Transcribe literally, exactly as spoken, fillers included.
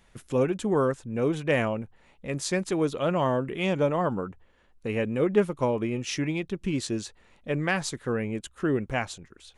It floated to Earth, nose down, and since it was unarmed and unarmored, they had no difficulty in shooting it to pieces and massacring its crew and passengers.